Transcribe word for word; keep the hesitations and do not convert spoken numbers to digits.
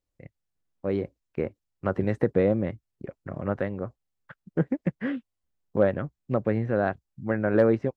Eh, Oye, ¿qué? ¿No tienes T P M? Yo, no, no tengo. Bueno, no puedes instalar. Bueno, le hice